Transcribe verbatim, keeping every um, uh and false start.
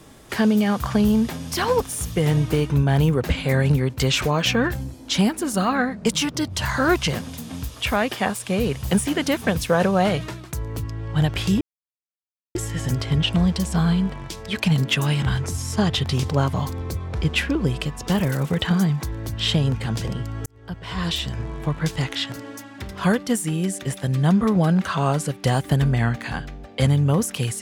Coming out clean? Don't spend big money repairing your dishwasher. Chances are it's your detergent. Try Cascade and see the difference right away. When a piece is intentionally designed, you can enjoy it on such a deep level. It truly gets better over time. Shane Company, a passion for perfection. Heart disease is the number one cause of death in America, and in most cases,